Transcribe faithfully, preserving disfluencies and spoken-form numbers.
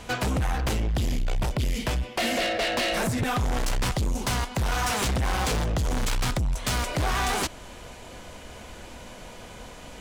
Una iki iki hazina tu hazina tu